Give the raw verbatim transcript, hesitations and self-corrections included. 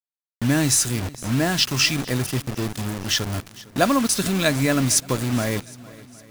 מאה ועשרים, מאה ושלושים אלף יחידות דיור בשנה. למה לא מצליחים להגיע למספרים האלה?